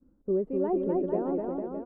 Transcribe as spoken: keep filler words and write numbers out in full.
Who is he like, Isabel?